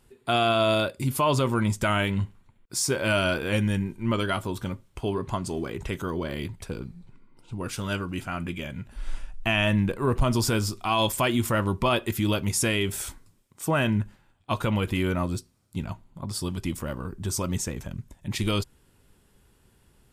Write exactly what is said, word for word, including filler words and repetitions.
uh, he falls over and he's dying. So, uh, and then Mother Gothel's going to pull Rapunzel away, take her away to where she'll never be found again. And Rapunzel says, I'll fight you forever, but if you let me save Flynn, I'll come with you and I'll just, you know, I'll just live with you forever. Just let me save him. And she goes,